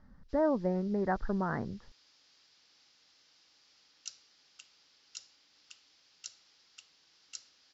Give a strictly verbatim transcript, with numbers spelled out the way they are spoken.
Belvane made up her mind.